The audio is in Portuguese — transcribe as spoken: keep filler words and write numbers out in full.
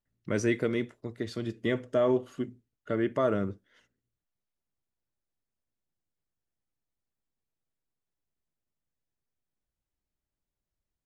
Mas aí também, por questão de tempo, tá, eu fui, acabei parando.